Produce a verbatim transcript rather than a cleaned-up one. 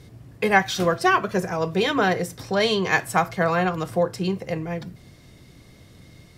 it actually worked out because Alabama is playing at South Carolina on the fourteenth, and my